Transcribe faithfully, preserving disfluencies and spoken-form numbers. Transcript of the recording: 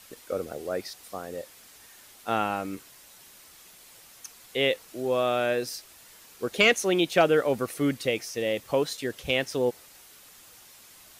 Go to my likes to find it. Um, it was, we're canceling each other over food takes today. Post your cancel